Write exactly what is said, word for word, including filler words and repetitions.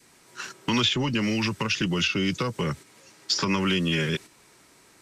Но на сегодня мы уже прошли большие этапы становления